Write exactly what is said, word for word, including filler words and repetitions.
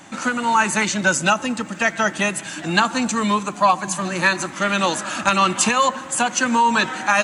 Criminalization does nothing to protect our kids, nothing to remove the profits from the hands of criminals. And until such a moment as